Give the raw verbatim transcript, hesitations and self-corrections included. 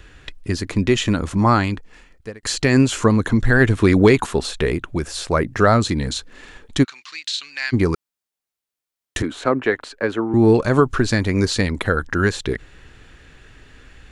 is a condition of mind that extends from a comparatively wakeful state with slight drowsiness to complete somnambulism. Two subjects, as a rule, ever presenting the same characteristic.